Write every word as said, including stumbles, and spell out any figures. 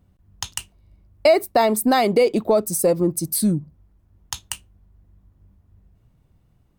eight times nine dey equal to seventy-two.